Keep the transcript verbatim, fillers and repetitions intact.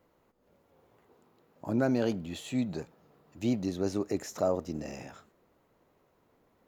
En Amérique du Sud vivent des oiseaux extraordinaires.